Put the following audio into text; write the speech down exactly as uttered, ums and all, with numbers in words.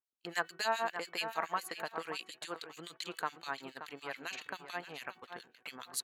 Иногда это информация, которая идет внутри компании. Например, в нашей компании я работаю в Remax